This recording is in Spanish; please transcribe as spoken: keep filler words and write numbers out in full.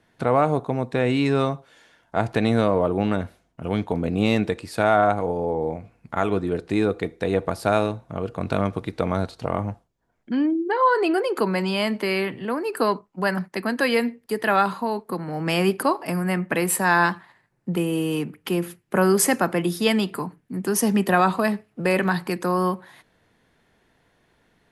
trabajo, ¿cómo te ha ido? ¿Has tenido alguna, algún inconveniente quizás o algo divertido que te haya pasado? A ver, contame un poquito más de tu trabajo. Mm, No, ningún inconveniente. Lo único, bueno, te cuento, yo, yo trabajo como médico en una empresa de que f- produce papel higiénico. Entonces mi trabajo es ver más que todo